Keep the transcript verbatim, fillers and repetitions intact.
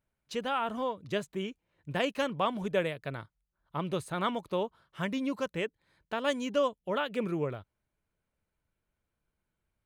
ᱪᱮᱫᱟᱜ ᱟᱨᱦᱚᱸ ᱡᱟᱹᱥᱛᱤ ᱫᱟᱹᱭᱤᱠᱟᱱ ᱵᱟᱢ ᱦᱩᱭ ᱫᱟᱲᱮᱭᱟᱜ ᱠᱟᱱᱟ ? ᱟᱢ ᱫᱚ ᱥᱟᱱᱟᱢ ᱚᱠᱛᱚ ᱦᱟᱺᱰᱤ ᱧᱩ ᱠᱟᱛᱮᱫ ᱛᱟᱞᱟ ᱧᱤᱫᱟᱹ ᱚᱲᱟᱜ ᱜᱮᱢ ᱨᱩᱣᱟᱹᱲᱟ ᱾